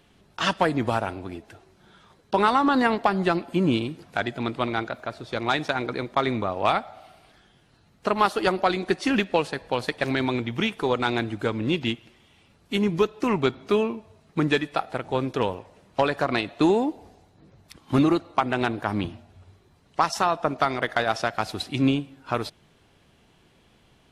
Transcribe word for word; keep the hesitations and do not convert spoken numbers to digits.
Apa ini barang begitu? Pengalaman yang panjang ini, tadi teman-teman ngangkat kasus yang lain, saya angkat yang paling bawah, termasuk yang paling kecil di polsek-polsek yang memang diberi kewenangan juga menyidik, ini betul-betul menjadi tak terkontrol. Oleh karena itu, menurut pandangan kami, pasal tentang rekayasa kasus ini harus